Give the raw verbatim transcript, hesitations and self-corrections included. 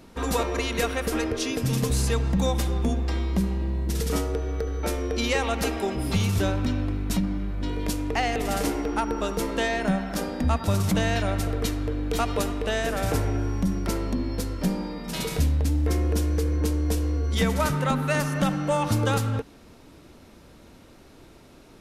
Lua brilha refletindo no seu corpo e ela me convida. Ela, a pantera, a pantera, a pantera. E eu através da porta